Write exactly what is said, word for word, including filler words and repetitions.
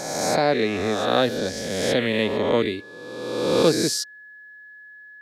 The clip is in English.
Sadly, his lifeless, semi-naked body was